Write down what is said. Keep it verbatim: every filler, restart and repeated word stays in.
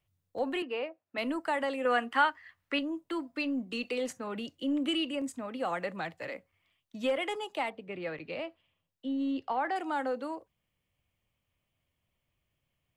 ಒಬ್ರಿಗೆ menu card ಅಲ್ಲಿ ಇರುವಂತ ಪಿನ್ ಟು ಪಿನ್ ಡೀಟೇಲ್ಸ್ ನೋಡಿ ಇಂಗ್ರೀಡಿಯೆಂಟ್ಸ್ ನೋಡಿ ಆರ್ಡರ್ ಮಾಡ್ತಾರೆ. ಎರಡನೇ ಕ್ಯಾಟಗರಿ ಅವರಿಗೆ ಈ ಆರ್ಡರ್ ಮಾಡೋದು